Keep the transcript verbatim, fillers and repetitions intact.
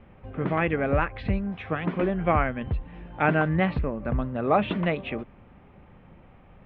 provide a relaxing, tranquil environment, and are nestled among the lush nature